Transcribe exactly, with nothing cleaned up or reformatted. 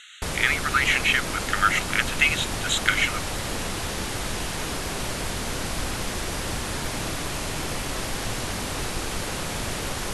Any relationship with commercial entities, discussion of